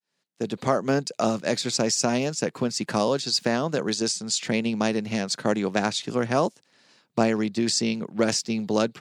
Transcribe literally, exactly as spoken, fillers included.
The Department of Exercise Science at Quincy College has found that resistance training might enhance cardiovascular health by reducing resting blood